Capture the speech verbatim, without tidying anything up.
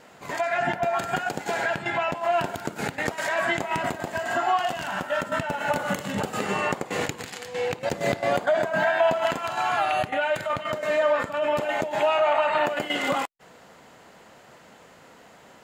Terima kasih Pak Ustaz, terima kasih Pak Lurah, terima kasih Pak Asep dan semuanya yang sudah berpartisipasi. Wassalamualaikum warahmatullahi wabarakatuh.